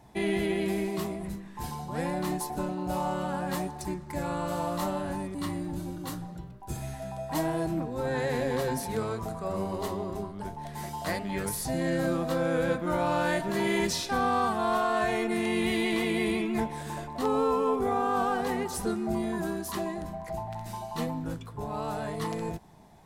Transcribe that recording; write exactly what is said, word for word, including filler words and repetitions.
Where is the light to guide you? And where's your gold and your silver brightly shining? Who writes the music in the quiet